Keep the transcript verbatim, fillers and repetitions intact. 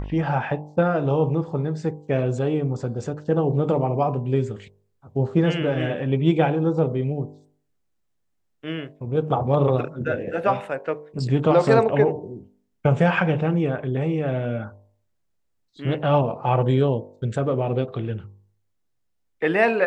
فيها حته اللي هو بندخل نمسك آه، زي مسدسات كده وبنضرب على بعض بليزر، وفي ناس بقى امم اللي بيجي عليه ليزر بيموت امم وبيطلع طب ده بره. ده ده تحفة. طب دي لو كده تحفه. ممكن. أو كان فيها حاجه تانية اللي هي اسمها إيه؟ امم اه عربيات، بنسابق بعربيات كلنا. اللي هي